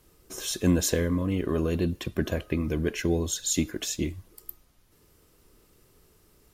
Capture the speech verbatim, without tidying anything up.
In the ceremony related to protecting the ritual's secrecy.